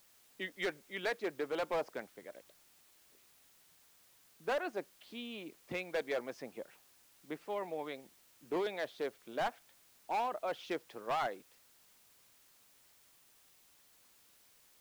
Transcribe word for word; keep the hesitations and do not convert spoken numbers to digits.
you, you, you let your developers configure it. There is a key thing that we are missing here. Before moving, doing a shift left or a shift right,